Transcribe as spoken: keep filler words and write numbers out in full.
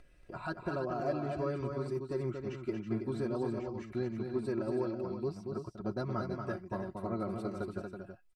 حتى لو اقل شويه من الجزء التاني مش مشكله، من الجزء الاول مش مشكله، من الجزء الاول كان بص انا كنت بدمع من الضحك وانا بتفرج على المسلسل ده.